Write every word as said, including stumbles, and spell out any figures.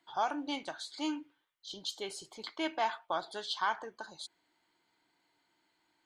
хоорондын зохицлын шинжтэй сэтгэлтэй байх болзол шаардагдах ёстой.